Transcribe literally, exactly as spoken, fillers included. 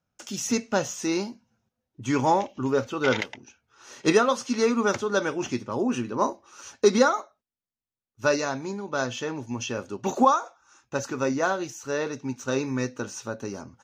Ce qui s'est passé durant l'ouverture de la mer Rouge. Eh bien, lorsqu'il y a eu l'ouverture de la mer Rouge, qui n'était pas rouge, évidemment, eh bien, Vayaminu ba'Hashem uv Moshe avdo. Pourquoi? Parce que Vayar Israël et Mitzrayim met al sfat hayam.